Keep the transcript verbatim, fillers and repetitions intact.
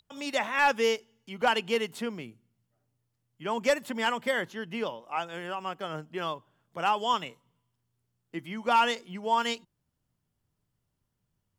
want me to have it, you got to get it to me. You don't get it to me, I don't care. It's your deal. I, I'm not going to, you know, but I want it. If you got it, you want it.